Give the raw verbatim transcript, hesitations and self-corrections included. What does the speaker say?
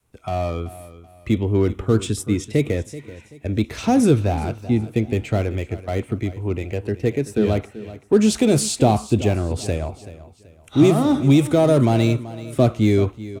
of people who would purchase these tickets. And because of that, you'd think they'd try to make it right for people who didn't get their tickets. They're like, we're just going to stop the general sale. We've, we've got our money. Fuck you.